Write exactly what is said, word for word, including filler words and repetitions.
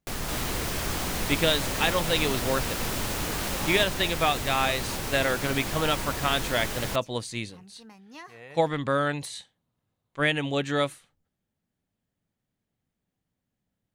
because I don't think it was worth it. You got to think about guys that are going to be coming up for contract in a couple of seasons. Corbin Burns, Brandon Woodruff.